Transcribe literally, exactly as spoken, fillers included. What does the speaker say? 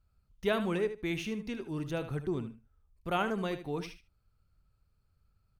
त्यामुळे पेशींतील ऊर्जा घटून प्राणमय कोश